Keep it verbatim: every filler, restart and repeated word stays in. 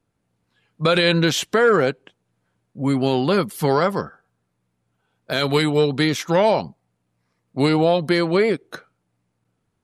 But in the Spirit, we will live forever. And we will be strong. We won't be weak.